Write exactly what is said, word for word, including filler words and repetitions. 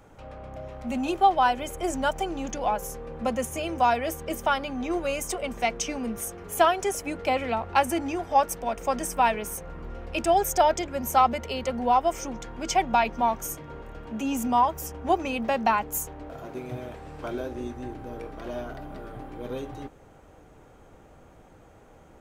The Nipah virus is nothing new to us, but the same virus is finding new ways to infect humans. Scientists view Kerala as a new hotspot for this virus. It all started when Sabit ate a guava fruit which had bite marks. These marks were made by bats.